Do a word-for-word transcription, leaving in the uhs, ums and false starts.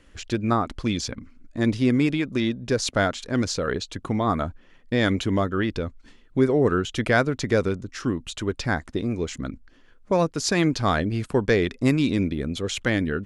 which did not please him, and he immediately dispatched emissaries to Cumana and to Margarita, with orders to gather together the troops to attack the Englishmen, while at the same time he forbade any Indians or Spaniards